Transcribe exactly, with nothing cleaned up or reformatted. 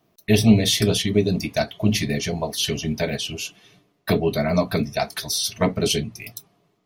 És només si la seva identitat coincideix amb els seus interessos que votaran el candidat que els representi.